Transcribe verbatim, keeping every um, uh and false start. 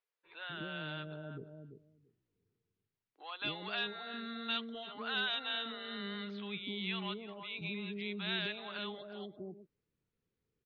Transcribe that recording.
ولو أن قرآنا سيرت به الجبال أو